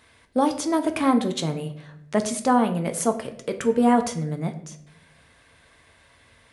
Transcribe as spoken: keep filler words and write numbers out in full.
Light another candle, Jenny. That is dying in its socket. It will be out in a minute.